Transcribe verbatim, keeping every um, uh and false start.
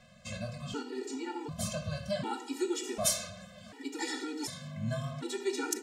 że dlatego, że miałam na przykład tyle temat i wy go śpiewacie. I to jest, no. Dlaczego wiecie,